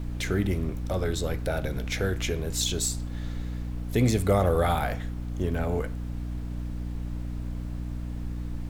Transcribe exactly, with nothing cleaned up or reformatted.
treating others like that in the church, and it's just, things have gone awry, you know.